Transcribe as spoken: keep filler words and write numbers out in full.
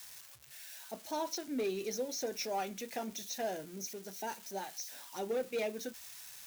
A part of me is also trying to come to terms with the fact that I won't be able to